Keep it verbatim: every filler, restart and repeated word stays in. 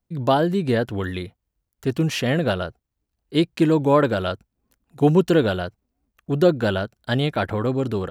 एक बालदी घेयात व्हडली, तेतूंत शेण घालात, एक किलो गॉड घालात, गोमुत्र घालात, उदक घालात आनी एक आठवडोभर दवरात.